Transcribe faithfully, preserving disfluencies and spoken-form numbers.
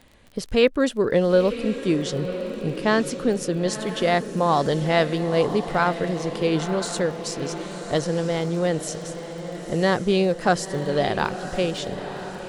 His papers were in a little confusion, in consequence of Mister Jack Maldon having lately proffered his occasional services as an amanuensis, and not being accustomed to that occupation.